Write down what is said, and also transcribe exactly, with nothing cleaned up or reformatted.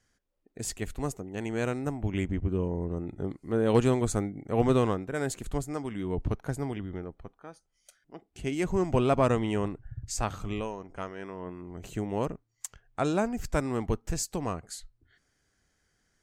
σκεφτούμαστε μια ημέρα να μου λείπει που τον... Εγώ, και τον Κωνσταν... Εγώ με τον Αντρέα να σκεφτούμαστε να μου λείπει το podcast, να μου λείπει με το podcast. Οκ, okay, έχουμε πολλά παρομοιών σαχλών, καμένων, χιούμορ, αλλά δεν φτάνουμε ποτέ στο max.